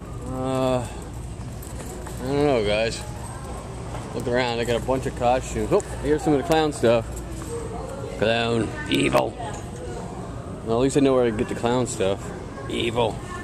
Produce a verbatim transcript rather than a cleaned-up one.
Uh, I don't know, guys. Look around. I got a bunch of costumes. Oh, here's some of the clown stuff. Clown. Evil. Well, at least I know where to get the clown stuff. Evil.